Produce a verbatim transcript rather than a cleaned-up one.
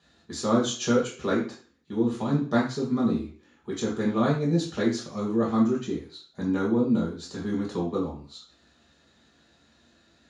Besides church plate, you will find bags of money, which have been lying in this place for over a hundred years, and no one knows to whom it all belongs.